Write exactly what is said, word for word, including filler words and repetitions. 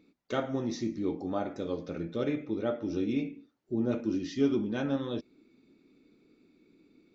Cap municipi o comarca del territori podrà posseir una posició dominant en la gestió.